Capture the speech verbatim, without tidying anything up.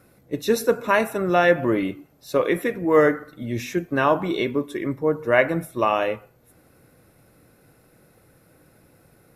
It's just a Python library, so if it worked, you should now be able to import Dragonfly.